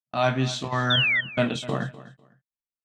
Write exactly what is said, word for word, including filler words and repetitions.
Ivysaur, Venusaur.